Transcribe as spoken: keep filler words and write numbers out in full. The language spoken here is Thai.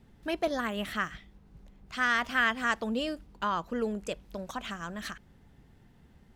ไม่เป็นไรค่ะทาทาทาตรงที่คุณลุงเจ็บตรงข้อเท้านะคะ